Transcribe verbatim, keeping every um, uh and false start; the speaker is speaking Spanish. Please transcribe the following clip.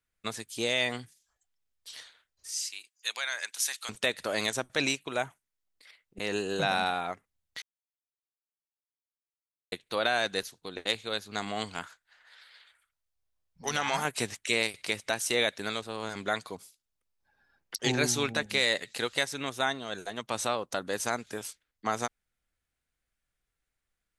no sé quién. Sí, eh, bueno, entonces contexto, en esa película, el- Ajá. la directora de su colegio es una monja, una monja Ya. que, que, que está ciega, tiene los ojos en blanco. Y resulta Uh, que creo que hace unos años, el año pasado, tal vez antes, más